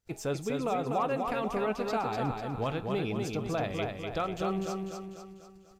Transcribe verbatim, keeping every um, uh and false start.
It says it we says learn one encounter at a time what it means to play Dungeons